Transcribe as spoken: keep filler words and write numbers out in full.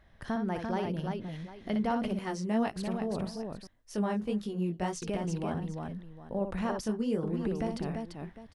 come like lightning, and Duncan has no extra horse, so I'm thinking you'd best get me one, or perhaps a wheel would be better.